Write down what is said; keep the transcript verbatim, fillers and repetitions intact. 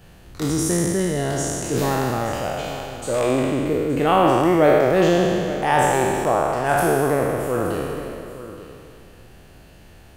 is the same thing as dividing by a fraction. So we can, we can always rewrite division as a product, and that's what we're going to prefer to do.